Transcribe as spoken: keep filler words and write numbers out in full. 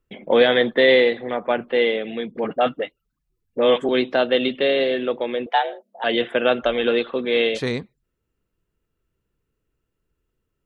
Obviamente es una parte muy importante. Todos los futbolistas de élite lo comentan. Ayer Ferran también lo dijo que Sí.